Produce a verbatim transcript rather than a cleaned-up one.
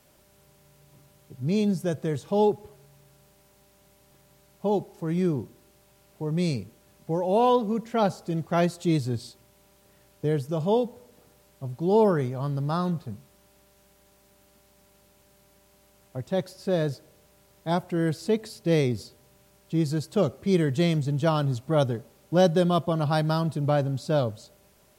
It means that there's hope. Hope for you, for me, for all who trust in Christ Jesus. There's the hope of glory on the mountain. Our text says, after six days, Jesus took Peter, James, and John, his brother, led them up on a high mountain by themselves.